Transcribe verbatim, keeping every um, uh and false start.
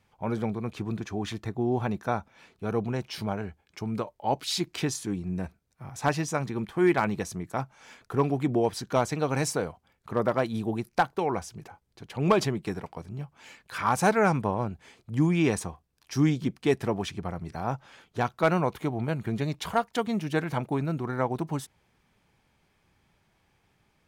어느 정도는 기분도 좋으실 테고 하니까 여러분의 주말을 좀 더 업시킬 수 있는, 사실상 지금 토요일 아니겠습니까? 그런 곡이 뭐 없을까 생각을 했어요. 그러다가 이 곡이 딱 떠올랐습니다. 저 정말 재밌게 들었거든요. 가사를 한번 유의해서 주의 깊게 들어보시기 바랍니다. 약간은 어떻게 보면 굉장히 철학적인 주제를 담고 있는 노래라고도 볼 수